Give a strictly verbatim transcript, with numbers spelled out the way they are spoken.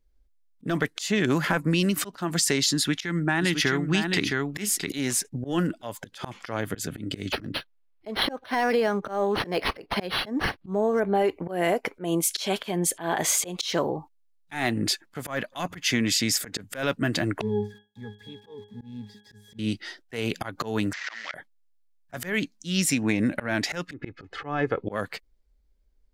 Number two, have meaningful conversations with your manager with your weekly. Manager this weekly. is one of the top drivers of engagement. Ensure clarity on goals and expectations. More remote work means check-ins are essential. And provide opportunities for development and growth. Your people need to see they are going somewhere. A very easy win around helping people thrive at work